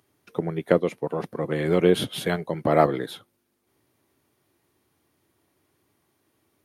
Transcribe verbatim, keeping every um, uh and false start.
comunicados por los proveedores sean comparables.